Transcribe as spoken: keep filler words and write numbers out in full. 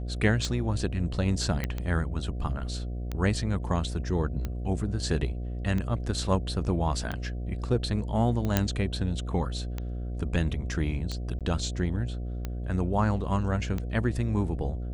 Scarcely was it in plain sight ere it was upon us, racing across the Jordan, over the city, and up the slopes of the Wasatch, eclipsing all the landscapes in its course, the bending trees, the dust streamers, and the wild onrush of everything movable